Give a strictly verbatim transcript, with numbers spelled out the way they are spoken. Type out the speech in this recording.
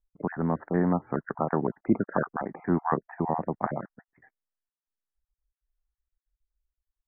which the most famous search writer was Peter Cartwright, who wrote two autobiographies.